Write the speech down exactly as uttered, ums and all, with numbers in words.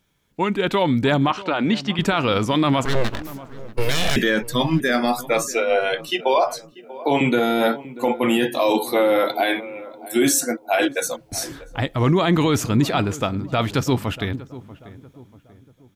Und der Tom, der macht da nicht die Gitarre, sondern was... Der Tom, der macht das äh, Keyboard und äh, komponiert auch äh, einen größeren Teil des Songs. Aber nur einen größeren, nicht alles dann. Darf ich das so verstehen?